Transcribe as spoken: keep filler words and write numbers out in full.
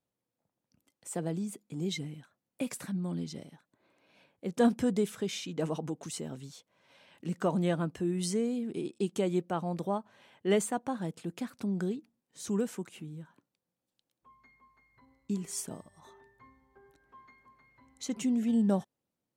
Sa valise est légère, extrêmement légère. Elle est un peu défraîchie d'avoir beaucoup servi. Les cornières un peu usées et écaillées par endroits laissent apparaître le carton gris sous le faux cuir. Il sort. C'est une ville normale.